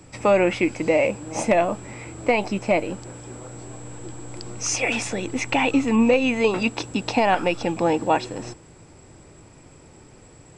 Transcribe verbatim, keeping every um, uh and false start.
photo shoot today. So, thank you, Teddy. Seriously, this guy is amazing. You you cannot make him blink. Watch this.